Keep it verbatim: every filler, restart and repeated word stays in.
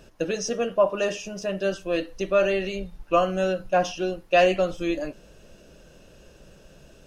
The principal population centres were Tipperary, Clonmel, Cashel, Carrick-on-Suir and